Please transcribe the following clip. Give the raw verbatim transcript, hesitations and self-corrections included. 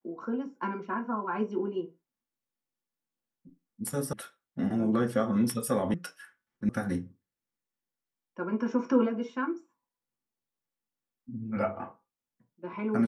وخلص أنا مش عارفة هو عايز يقول إيه. مسلسل إمم، والله فعلًا مسلسل عبيط انتهى ليه؟ طب أنت شُفت ولاد الشمس؟ إمم، لأ. ده حلو أنا